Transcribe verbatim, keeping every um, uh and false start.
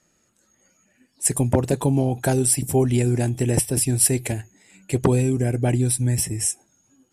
Se comporta como caducifolia durante la estación seca, que puede durar varios meses.